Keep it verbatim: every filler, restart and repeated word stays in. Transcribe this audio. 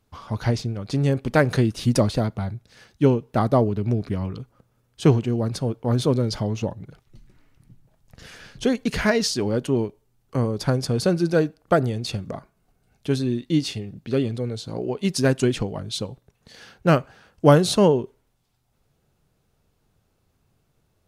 好开心哦！今天不但可以提早下班，又达到我的目标了，所以我觉得完售完售真的超爽的。所以一开始我在做呃餐车，甚至在半年前吧，就是疫情比较严重的时候，我一直在追求完售。那完售